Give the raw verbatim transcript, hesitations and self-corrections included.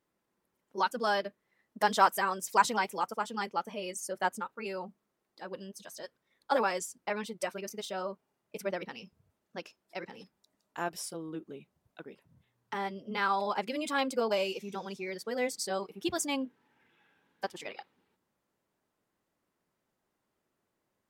Lots of blood, gunshot sounds, flashing lights, lots of flashing lights, lots of haze. So if that's not for you, I wouldn't suggest it. Otherwise, everyone should definitely go see the show. It's worth every penny. Like, every penny. Absolutely. Agreed. And now I've given you time to go away if you don't want to hear the spoilers. So if you keep listening, that's what you're going to get.